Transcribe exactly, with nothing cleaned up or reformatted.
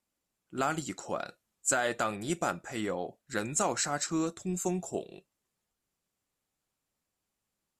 拉力款在挡泥板配有人造刹车通风孔。